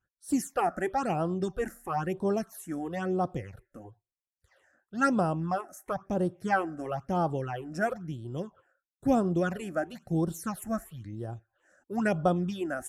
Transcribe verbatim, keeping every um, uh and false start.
si sta preparando per fare colazione all'aperto. La mamma sta apparecchiando la tavola in giardino quando arriva di corsa sua figlia, una bambina